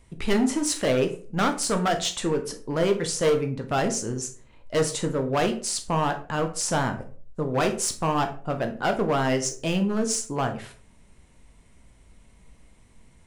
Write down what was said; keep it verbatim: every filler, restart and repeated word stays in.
He pins his faith not so much to its labor-saving devices as to the white spot outside, the white spot of an otherwise aimless life.